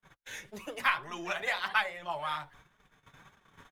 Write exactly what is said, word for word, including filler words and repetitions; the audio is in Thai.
อยากรู้แล้วเนี่ยอะไรบอกมา